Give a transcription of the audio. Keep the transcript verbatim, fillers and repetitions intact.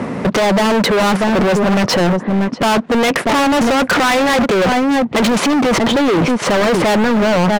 Dare them to ask what was the matter, but the next time I saw her crying I did, and she seemed displeased, so I said no more.